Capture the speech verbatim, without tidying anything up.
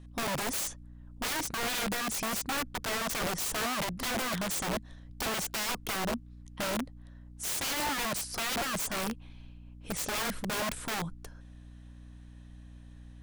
On this, wise Nuruddin ceased not to counsel his son Badruddin Hasan to his own kingdom, and, selling his sword aside, his life went forth.